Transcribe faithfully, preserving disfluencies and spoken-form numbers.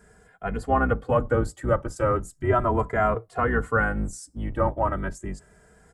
I just wanted to plug those two episodes. Be on the lookout. Tell your friends. You don't want to miss these.